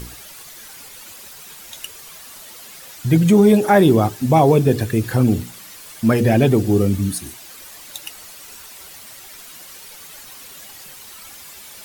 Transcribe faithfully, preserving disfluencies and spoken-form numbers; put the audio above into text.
Duk jihohin Arewa ba wadda ta kai Kano, Mai Dala da Goron Dutse.